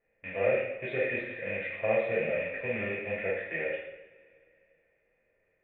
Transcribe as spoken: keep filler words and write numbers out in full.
im Wald, bis er schließlich eine Straße in einem Tunnel unterquert.